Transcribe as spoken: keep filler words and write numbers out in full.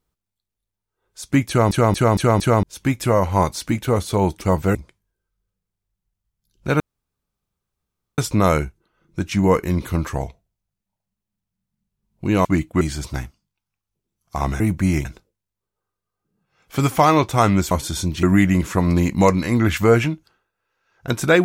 Speak to our, to our, to our, to our, to our, speak to our hearts, speak to our souls, to our very. Let us know that you are in control. We are weak in Jesus' name. Amen. Very being. For the final time this is a reading from the Modern English Version, and today